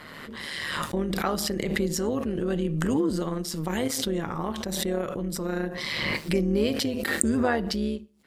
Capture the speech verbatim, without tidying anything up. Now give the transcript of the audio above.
Und aus den Episoden über die Blue Zones weißt du ja auch, dass wir unsere Genetik über die